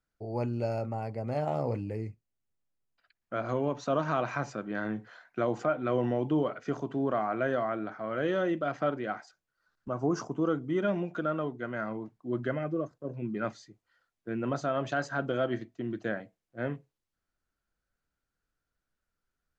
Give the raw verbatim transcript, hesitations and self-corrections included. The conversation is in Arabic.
ولا مع جماعة ولا ايه؟ هو بصراحة على حسب يعني. لو ف... لو الموضوع فيه خطورة عليا وعلى اللي حواليا يبقى فردي أحسن. ما فيهوش خطورة كبيرة ممكن أنا والجماعة، والجماعة دول أختارهم بنفسي. لأن مثلا أنا مش عايز حد غبي في التيم بتاعي، فاهم؟